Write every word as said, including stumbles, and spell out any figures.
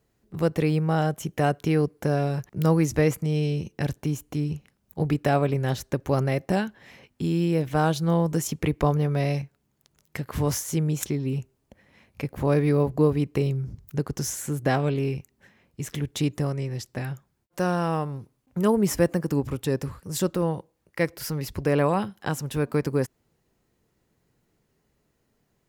Вътре има цитати от а, много известни артисти, обитавали нашата планета, и е важно да си припомняме какво са си мислили, какво е било в главите им, докато са създавали изключителни неща. Та, много ми светна, като го прочетох, защото, както съм ви споделяла, аз съм човек, който го е